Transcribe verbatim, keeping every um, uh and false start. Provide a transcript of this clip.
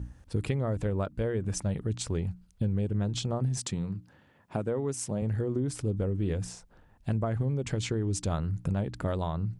So King Arthur let bury this knight richly, and made a mention on his tomb how there was slain Herluce le Bervius, and by whom the treachery was done, the knight Garlon,